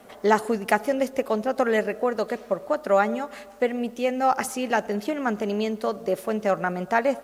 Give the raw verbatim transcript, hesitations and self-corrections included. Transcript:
La adjudicación de este contrato, les recuerdo que es por cuatro años, permitiendo así la atención y mantenimiento de fuentes ornamentales